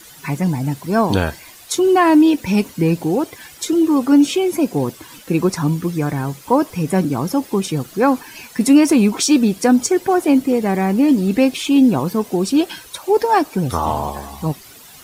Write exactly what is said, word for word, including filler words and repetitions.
가장 많았고요. 네. 충남이 백사 곳, 충북은 오십삼 곳, 그리고 전북 열아홉 곳, 대전 여섯 곳이었고요. 그중에서 육십이 점 칠 퍼센트에 달하는 이백오십육 곳이 초등학교였습니다. 아.